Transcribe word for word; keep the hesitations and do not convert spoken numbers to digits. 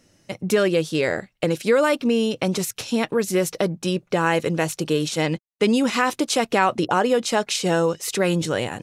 Delia here, and if you're like me and just can't resist a deep dive investigation, then you have to check out the AudioChuck show Strangeland.